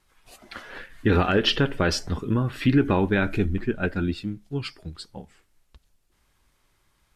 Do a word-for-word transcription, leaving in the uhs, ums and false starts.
Ihre Altstadt weist noch immer viele Bauwerke mittelalterlichen Ursprungs auf.